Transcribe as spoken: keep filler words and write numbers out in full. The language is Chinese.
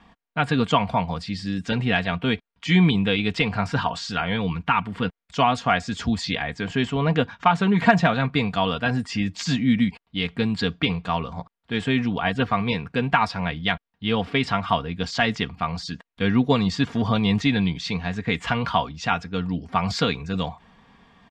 那这个状况哦，其实整体来讲对居民的一个健康是好事啦，因为我们大部分抓出来是初期癌症，所以说那个发生率看起来好像变高了，但是其实治愈率也跟着变高了齁。对，所以乳癌这方面跟大肠癌一样，也有非常好的一个筛检方式。对，如果你是符合年纪的女性，还是可以参考一下这个乳房摄影这种